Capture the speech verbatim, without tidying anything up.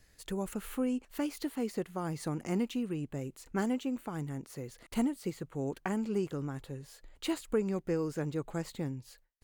to offer free face-to-face advice on energy rebates, managing finances, tenancy support and legal matters. Just bring your bills and your questions.